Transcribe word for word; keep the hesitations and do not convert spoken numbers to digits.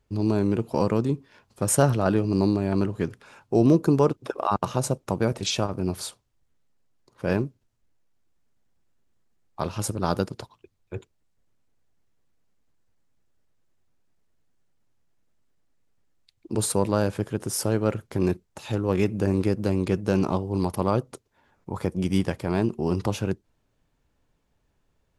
ان هم يملكوا اراضي، فسهل عليهم ان هم يعملوا كده. وممكن برضه تبقى على حسب طبيعة الشعب نفسه، فاهم؟ على حسب العادات والتقاليد. بص والله، يا فكرة السايبر كانت حلوة جدا جدا جدا أول ما طلعت، وكانت جديدة كمان وانتشرت